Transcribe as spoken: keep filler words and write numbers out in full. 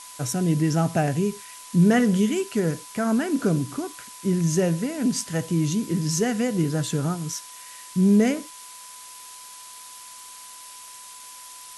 La personne est désemparée, malgré que, quand même, comme couple, ils avaient une stratégie, ils avaient des assurances, mais